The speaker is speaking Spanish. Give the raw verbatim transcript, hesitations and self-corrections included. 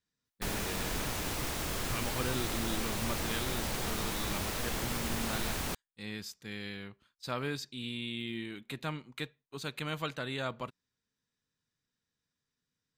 Eh, a lo mejor el, los materiales, la materia prima es muy mala. Este, ¿sabes? Y qué tan, qué, o sea, ¿qué me faltaría aparte